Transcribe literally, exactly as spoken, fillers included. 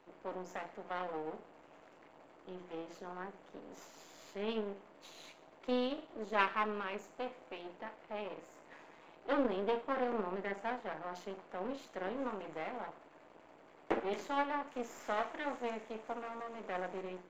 por um certo valor. E vejam aqui, gente, que jarra mais perfeita é essa? Eu nem decorei o nome dessa jarra, eu achei tão estranho o nome dela. Deixa eu olhar aqui só para eu ver aqui como é o nome dela direito.